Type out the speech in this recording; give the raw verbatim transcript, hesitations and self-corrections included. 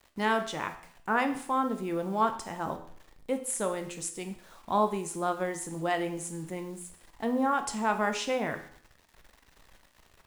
Now, Jack, I'm fond of you and want to help. It's so interesting, all these lovers and weddings and things, and we ought to have our share."